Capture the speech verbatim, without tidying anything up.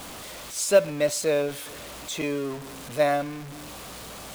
submissive to them.